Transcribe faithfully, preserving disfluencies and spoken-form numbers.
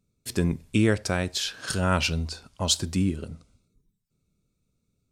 Een eertijds grazend als de dieren.